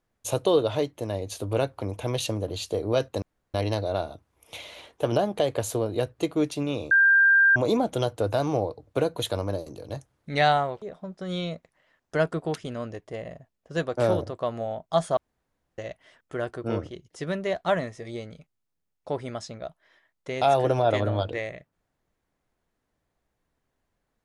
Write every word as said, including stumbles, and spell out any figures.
砂糖が入ってない、ちょっとブラックに試してみたりして、うわってなりながら、多分何回かそうやっていくうちに、もう今となってはだもうブラックしか飲めないんだよね。いやー、本当にブラックコーヒー飲んでて、例えばうん。今日とかも朝でブラックうん。コーヒー、自分であるんですよ、家に。コーヒーマシンが。で、ああ、俺もある、作って俺もある。飲んで、